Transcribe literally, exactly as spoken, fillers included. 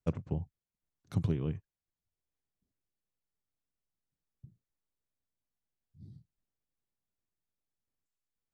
acceptable completely.